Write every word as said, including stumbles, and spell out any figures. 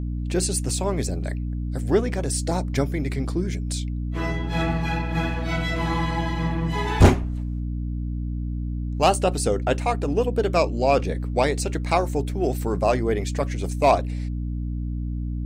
just as the song is ending. I've really got to stop jumping to conclusions. Last episode, I talked a little bit about logic, why it's such a powerful tool for evaluating structures of thought.